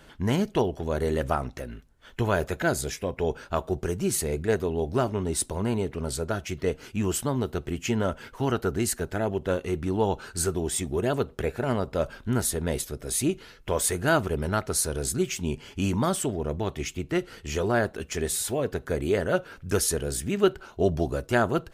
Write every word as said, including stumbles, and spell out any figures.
не е толкова релевантен. Това е така, защото ако преди се е гледало главно на изпълнението на задачите и основната причина хората да искат работа е било за да осигуряват прехраната на семействата си, то сега времената са различни и масово работещите желаят чрез своята кариера да се развиват, обогатяват